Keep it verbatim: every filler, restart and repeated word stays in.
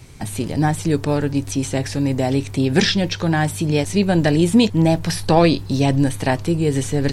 nasilja, nasilje u porodici, seksualni delikti, vršnjačko nasilje, svi vandalizmi, ne postoji jedna strategija za sve vrste